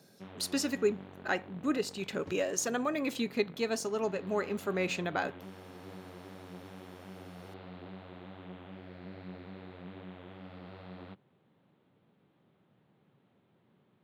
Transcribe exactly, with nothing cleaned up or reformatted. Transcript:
specifically uh, Buddhist utopias, and I'm wondering if you could give us a little bit more information about.